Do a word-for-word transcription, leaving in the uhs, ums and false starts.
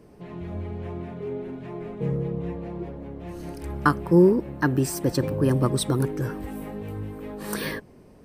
Aku abis baca buku yang bagus banget loh.